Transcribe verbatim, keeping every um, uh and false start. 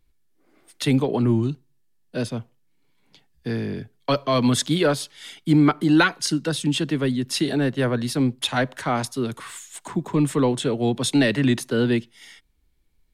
tænke over noget. Altså, øh, og, og måske også, i, i lang tid, der synes jeg, det var irriterende, at jeg var ligesom typecastet og kunne kun få lov til at råbe, og sådan er det lidt stadigvæk.